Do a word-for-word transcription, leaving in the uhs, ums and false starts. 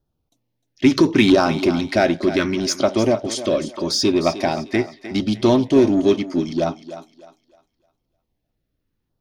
Ricoprì anche l'incarico di amministratore apostolico, sede vacante, di Bitonto e Ruvo di Puglia.